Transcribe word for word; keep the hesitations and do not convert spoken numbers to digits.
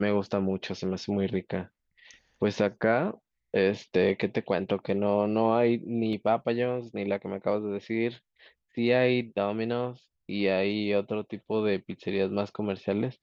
Me gusta mucho, se me hace muy rica. Pues acá, este, ¿qué te cuento? Que no, no hay ni Papa John's ni la que me acabas de decir. Sí hay Domino's y hay otro tipo de pizzerías más comerciales.